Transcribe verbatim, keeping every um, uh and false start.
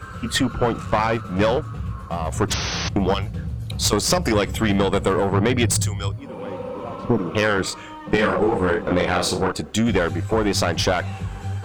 two point five mil uh, for one, so something like three mil that they're over. Maybe it's two mil. Either way, splitting hairs, they are over it, and they have some work to do there before they sign Shaq.